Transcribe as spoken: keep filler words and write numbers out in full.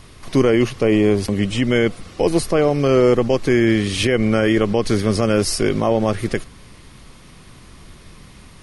które już tutaj widzimy. Pozostają roboty ziemne i roboty związane z małą architekturą.